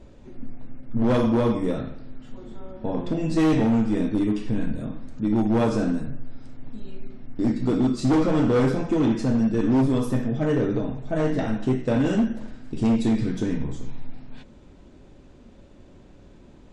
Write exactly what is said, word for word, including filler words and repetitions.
뭐하고 뭐하기 위한? 어, 통제의 머물기 위한. 또 이렇게 표현했네요. 그리고 뭐하지 않는? 그러니까 직역하면 너의 성격을 잃지 않는데 lose one's temper 화내다거든. 화내지 않겠다는 개인적인 결정인 거죠.